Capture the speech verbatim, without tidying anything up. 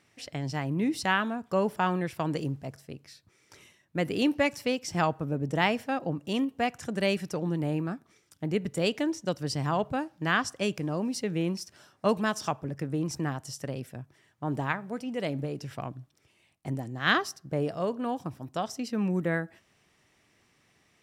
en zijn nu samen co-founders van de Impact Fix. Met de Impact Fix helpen we bedrijven om impactgedreven te ondernemen. En dit betekent dat we ze helpen naast economische winst ook maatschappelijke winst na te streven. Want daar wordt iedereen beter van. En daarnaast ben je ook nog een fantastische moeder